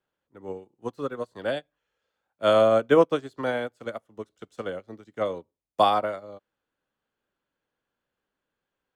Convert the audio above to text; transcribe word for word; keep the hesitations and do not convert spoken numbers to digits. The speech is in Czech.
nebo o co tady vlastně jde. Uh, jde o to, že jsme celý Afflebox přepsali, jak jsem to říkal, pár uh,